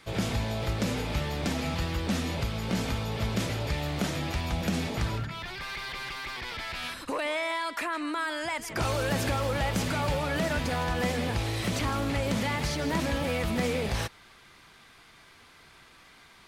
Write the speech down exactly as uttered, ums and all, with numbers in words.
Well, come on, let's go, let's go, let's go, little darling. Tell me that you'll never leave me.